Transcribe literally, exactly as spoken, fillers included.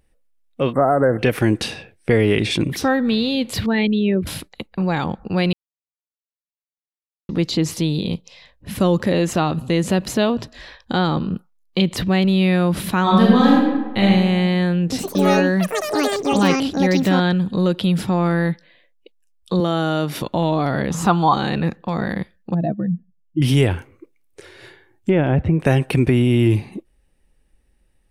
A lot of different variations. For me, it's when you, well, when you, which is the focus of this episode. Um, it's when you found the one and you're like you're done looking for love or someone or whatever. Yeah. Yeah, I think that can be